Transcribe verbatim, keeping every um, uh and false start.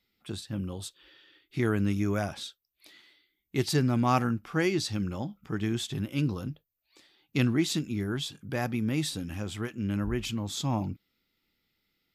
just hymnals, here in the U S It's in the modern praise hymnal, produced in England. In recent years, Babby Mason has written an original song.